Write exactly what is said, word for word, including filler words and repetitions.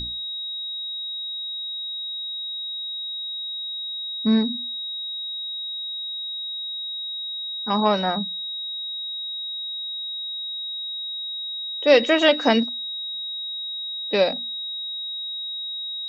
嗯，然后呢？对，就是肯，对，